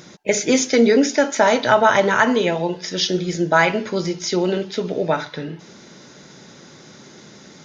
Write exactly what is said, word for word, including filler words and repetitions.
Es ist in jüngster Zeit aber eine Annäherung zwischen diesen beiden Positionen zu beobachten.